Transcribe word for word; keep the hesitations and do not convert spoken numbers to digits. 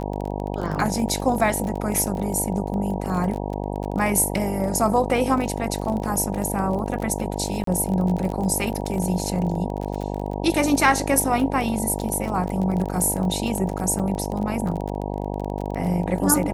A gente conversa depois sobre esse documentário, mas é, eu só voltei realmente para te contar sobre essa outra perspectiva, assim, de um preconceito que existe ali e que a gente acha que é só em países que, sei lá, tem uma educação X, educação Y, mas não. É, preconceito não,